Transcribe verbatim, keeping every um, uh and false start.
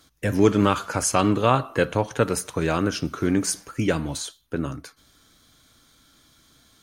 Er wurde nach Kassandra, der Tochter des trojanischen Königs Priamos, benannt.